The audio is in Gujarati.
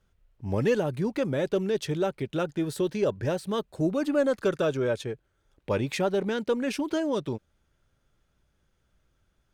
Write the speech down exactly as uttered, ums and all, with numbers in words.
મને લાગ્યું કે મેં તમને છેલ્લા કેટલાક દિવસોથી અભ્યાસમાં ખૂબ જ મહેનત કરતા જોયા છે. પરીક્ષા દરમિયાન તમને શું થયું હતું?